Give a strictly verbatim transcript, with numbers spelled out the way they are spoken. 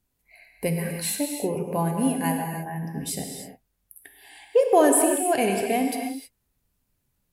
به نقش قربانی علاقه‌مند میشه. یه بازی رو اریک بنت